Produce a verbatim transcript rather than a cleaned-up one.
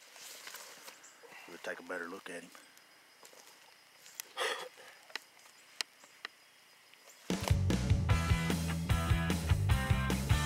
We'll take a better look at him.